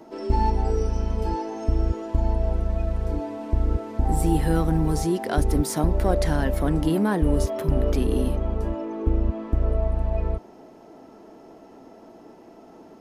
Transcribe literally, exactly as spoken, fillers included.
Sie hören Musik aus dem Songportal von gemalos punkt de.